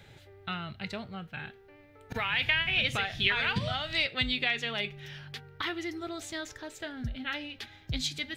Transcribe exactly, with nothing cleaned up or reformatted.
Um, I don't love that. Fry Guy is but a hero? I love it when you guys are like, I was in Little Snail's Custom and I and she did this